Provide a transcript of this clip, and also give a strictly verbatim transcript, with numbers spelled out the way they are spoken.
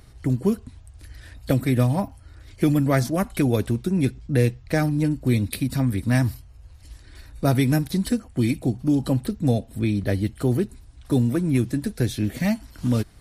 Trung Quốc. Trong khi đó, Human Rights Watch kêu gọi Thủ tướng Nhật đề cao nhân quyền khi thăm Việt Nam. Và Việt Nam chính thức hủy cuộc đua công thức một vì đại dịch Covid, cùng với nhiều tin tức thời sự khác. Mời